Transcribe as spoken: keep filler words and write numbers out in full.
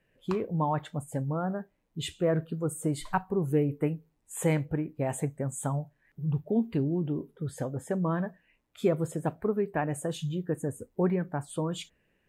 aqui, uma ótima semana. Espero que vocês aproveitem sempre essa intenção do conteúdo do Céu da Semana, que é vocês aproveitarem essas dicas, essas orientações